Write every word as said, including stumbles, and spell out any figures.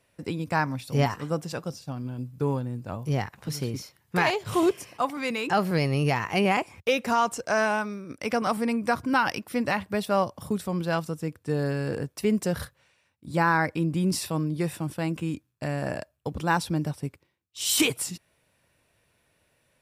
in je kamer stond. Ja. Want dat is ook altijd zo'n doorn in het oog. Ja, precies. Maar okay, goed. Overwinning. Overwinning, ja. En jij? Ik had, um, ik had een overwinning. Ik dacht, nou, ik vind het eigenlijk best wel goed van mezelf dat ik de twintig jaar in dienst van juf van Frankie, uh, op het laatste moment dacht ik, shit.